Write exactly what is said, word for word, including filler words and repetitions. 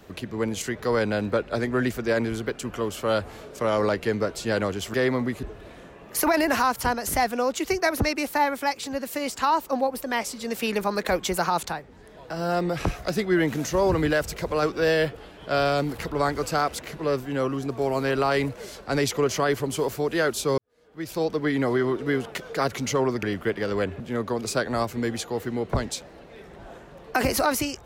We'll keep a winning streak going, and but I think relief at the end, it was a bit too close for for our liking. But yeah, no, just a game when we could. So went in at half time at seven all. Do you think that was maybe a fair reflection of the first half? And what was the message and the feeling from the coaches at half time? Um, I think we were in control, and we left a couple out there, um, a couple of ankle taps, a couple of you know losing the ball on their line, and they scored a try from sort of forty out. So we thought that we you know we were, we had control of the game. Great to get the win. You know, go in the second half and maybe score a few more points. Okay, so obviously